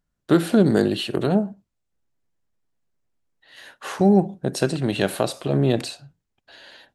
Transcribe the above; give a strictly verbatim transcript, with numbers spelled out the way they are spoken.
Büffelmilch, oder? Puh, jetzt hätte ich mich ja fast blamiert.